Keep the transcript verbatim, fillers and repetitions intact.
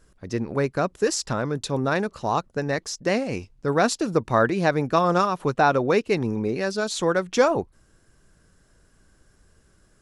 I didn't wake up this time until nine o'clock the next day, the rest of the party having gone off without awakening me as a sort of joke.